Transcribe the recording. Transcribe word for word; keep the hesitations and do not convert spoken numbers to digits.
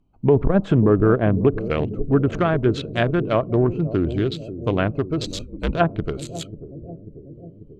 Both Ratzenberger and Blichfeldt were described as avid outdoors enthusiasts, philanthropists, and activists.